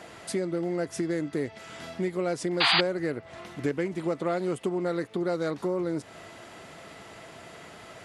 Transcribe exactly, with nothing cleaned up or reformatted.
Siendo en un accidente. Nicolás Himmelsberger, de veinticuatro años, tuvo una lectura de alcohol en